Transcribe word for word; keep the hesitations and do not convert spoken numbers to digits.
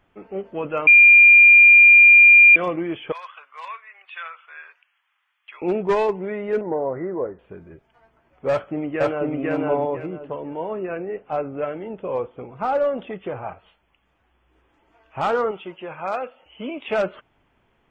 اون قدم یا روی شاخ گاوی میچرخه که اون گاو روی یه ماهی وایساده. وقتی میگن از میگن ماهی تا ماه یعنی از زمین تا آسمون، هر آنچه که هست، هر آنچه که هست هیچ از